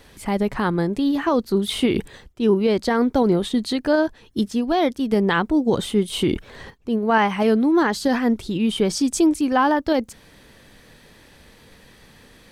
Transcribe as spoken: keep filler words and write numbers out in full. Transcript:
塞德卡门第一号组曲、第五乐章斗牛士之歌以及威尔第的拿布果序曲。另外还有努马社和体育学系竞技啦啦队。